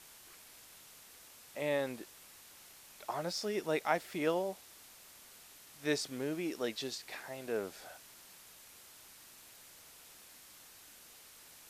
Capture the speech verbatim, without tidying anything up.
And honestly, like, I feel this movie, like, just kind of